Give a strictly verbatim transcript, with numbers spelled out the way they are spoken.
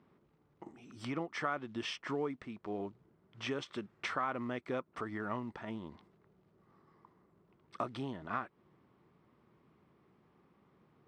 you don't try to destroy people just to try to make up for your own pain. Again, I